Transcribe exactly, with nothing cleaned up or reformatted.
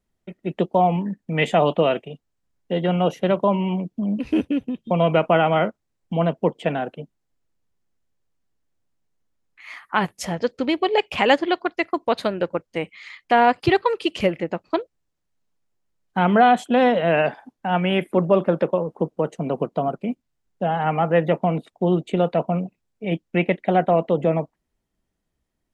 একটু কম মেশা হতো আর কি। এই জন্য সেরকম উম, কোনো ব্যাপার আমার মনে পড়ছে না আর কি। আচ্ছা, তো তুমি বললে খেলাধুলো করতে খুব পছন্দ করতে। তা কিরকম কি খেলতে তখন? আমরা আসলে আহ, আমি ফুটবল খেলতে খু- খুব পছন্দ করতাম আর কি। তা আমাদের যখন স্কুল ছিল তখন এই ক্রিকেট খেলাটা অত